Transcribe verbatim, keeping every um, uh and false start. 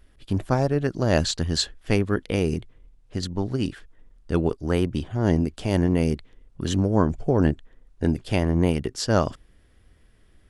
He confided at last to his favorite aide his belief that what lay behind the cannonade was more important than the cannonade itself.